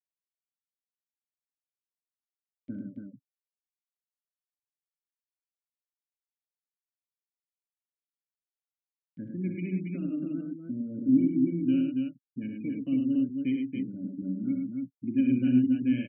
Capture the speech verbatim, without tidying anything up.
Hı hı. Ya, şimdi film bir aslında, eee, uyuşunca yani çok fazla şey çekmez. Bir de özellikle